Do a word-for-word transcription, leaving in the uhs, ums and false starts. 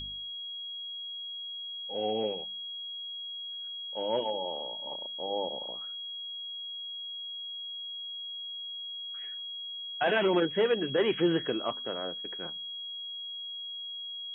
اه اه اه انا الرومانسيه بالنسبه لي فيزيكال اكتر على فكره.